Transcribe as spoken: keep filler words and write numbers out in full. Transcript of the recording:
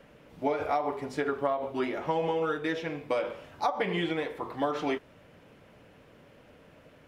what I would consider probably a homeowner edition, but I've been using it for commercially.